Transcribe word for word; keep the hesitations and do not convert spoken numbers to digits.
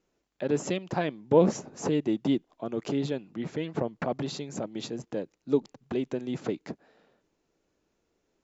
At the same time, both say they did, on occasion, refrain from publishing submissions that looked blatantly fake.